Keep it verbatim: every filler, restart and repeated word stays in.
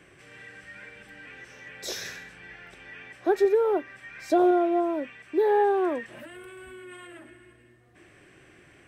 Hunter, Solomon, now!